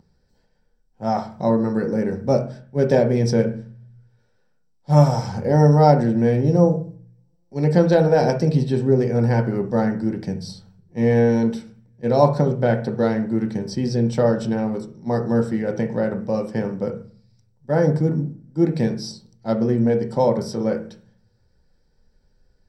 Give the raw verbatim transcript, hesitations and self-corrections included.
Ah, I'll remember it later. But with that being said, ah, Aaron Rodgers, man, you know, when it comes down to that, I think he's just really unhappy with Brian Gutekunst. And it all comes back to Brian Gutekunst. He's in charge now with Mark Murphy, I think, right above him. But Brian Gutekunst, I believe, made the call to select